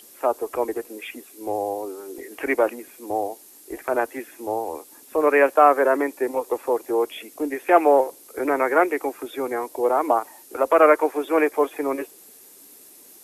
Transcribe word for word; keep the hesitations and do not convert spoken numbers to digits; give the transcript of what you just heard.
fatto come l'etnicismo, il tribalismo, il fanatismo, sono realtà veramente molto forti oggi. Quindi siamo in una grande confusione ancora, ma la parola confusione forse non è